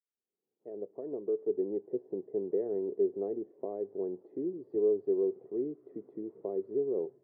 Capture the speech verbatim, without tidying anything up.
And the part number for the new piston pin bearing is nine five one two zero zero three two two five zero.